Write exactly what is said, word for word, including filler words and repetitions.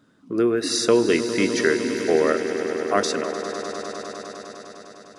Lewis solely featured for Arsenal.